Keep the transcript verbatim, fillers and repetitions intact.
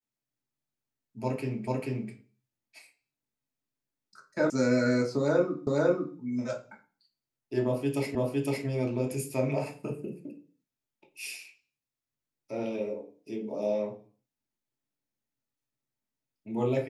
باركينج باركينج. آه، سؤال سؤال لا. يبقى في تخ... يبقى في تخمين دلوقتي، استنى. آه، يبقى بقول لك